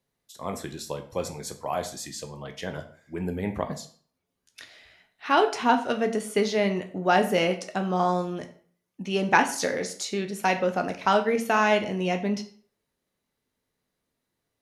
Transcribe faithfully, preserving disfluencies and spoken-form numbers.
honestly just like pleasantly surprised to see someone like Jenna win the main prize. How tough of a decision was it among the investors to decide both on the Calgary side and the Edmonton?